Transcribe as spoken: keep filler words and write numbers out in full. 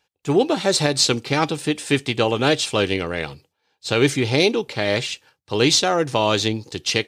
Toowoomba has had some counterfeit fifty dollar notes floating around, so if you handle cash, police are advising to check